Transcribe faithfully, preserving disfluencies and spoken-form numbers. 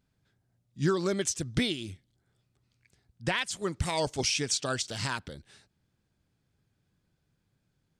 your limits to be, that's when powerful shit starts to happen.